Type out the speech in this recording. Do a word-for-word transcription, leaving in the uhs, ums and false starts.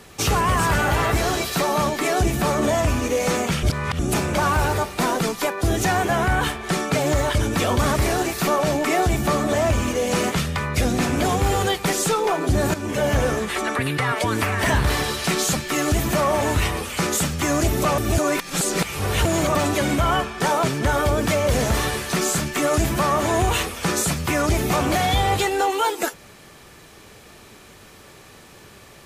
Beautiful, beautiful lady. 봐도 봐도 예쁘잖아. Yeah, you're my beautiful, beautiful lady. 그 눈을 뗄 수 없는 girl. Now break it down one time. So beautiful, so beautiful. Oh, you know, no, no, yeah. So beautiful, so beautiful. 내게 너만